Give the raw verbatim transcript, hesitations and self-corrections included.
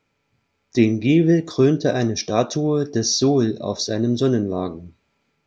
Den Giebel krönte eine Statue des Sol auf seinem Sonnenwagen.